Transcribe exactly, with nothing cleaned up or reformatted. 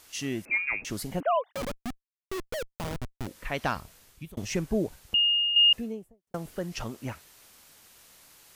是首先看开打，于总宣布队内赛将分成两。